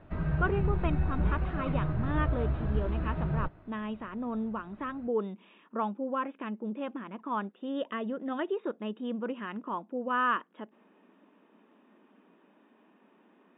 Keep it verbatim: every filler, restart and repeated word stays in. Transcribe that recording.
ก็เรียกว่าเป็นความท้าทายอย่างมากเลยทีเดียวนะคะสำหรับนายสานนท์หวังสร้างบุญรองผู้ว่าราชการกรุงเทพมหานครที่อายุน้อยที่สุดในทีมบริหารของผู้ว่า